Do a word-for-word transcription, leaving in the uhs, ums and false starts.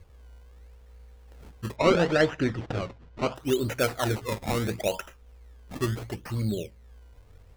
Mit eurer Gleichgültigkeit habt ihr uns das alles ins Horn gebrockt, schimpfte Timo.